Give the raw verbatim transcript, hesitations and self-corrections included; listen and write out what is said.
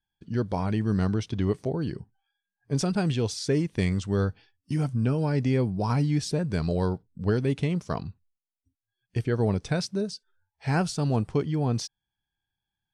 your body remembers to do it for you. And sometimes you'll say things where you have no idea why you said them or where they came from. If you ever want to test this, have someone put you on